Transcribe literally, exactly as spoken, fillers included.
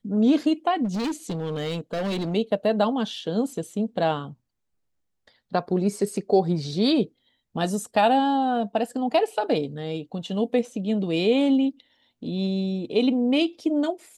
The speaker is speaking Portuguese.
irritadíssimo, né. Então ele meio que até dá uma chance, assim, pra pra polícia se corrigir, mas os cara parece que não querem saber, né, e continuam perseguindo ele, e ele meio que não